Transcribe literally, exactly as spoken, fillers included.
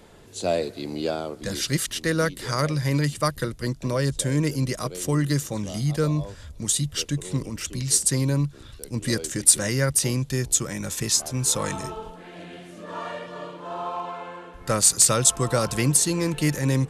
Der Schriftsteller Karl Heinrich Wackerl bringt neue Töne in die Abfolge von Liedern, Musikstücken und Spielszenen und wird für zwei Jahrzehnte zu einer festen Säule. Das Salzburger Adventssingen geht einem